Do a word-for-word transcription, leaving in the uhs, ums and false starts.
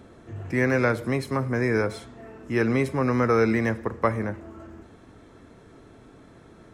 Tiene las mismas medidas y el mismo número de líneas por página.